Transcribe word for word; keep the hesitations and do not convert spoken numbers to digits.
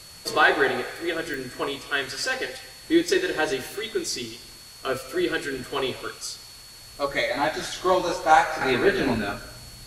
It's vibrating at three hundred twenty times a second, we would say that it has a frequency of three hundred twenty hertz. Okay, and I have to scroll this back to the original note.